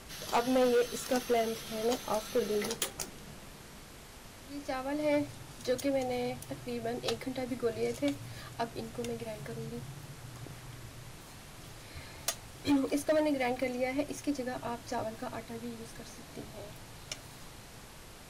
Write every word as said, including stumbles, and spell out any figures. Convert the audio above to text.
अब मैं ये इसका फ्लेम है ना ऑफ कर दूँगी। ये चावल है जो कि मैंने तकरीबन एक घंटा भिगो लिए थे। अब इनको मैं ग्राइंड करूँगी। इसको मैंने ग्राइंड कर लिया है। इसकी जगह आप चावल का आटा भी यूज़ कर सकती हैं।